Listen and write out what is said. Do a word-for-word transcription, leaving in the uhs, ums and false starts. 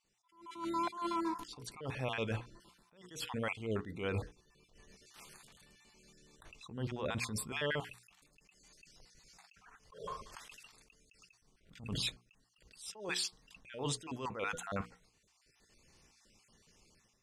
So let's go ahead. I think this one right here would be good. So we'll make a little entrance there. We'll just slowly, yeah, we'll just do a little bit at a time.